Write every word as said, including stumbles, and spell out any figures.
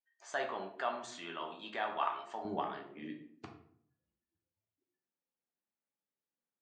西貢金樹路依家橫風橫雨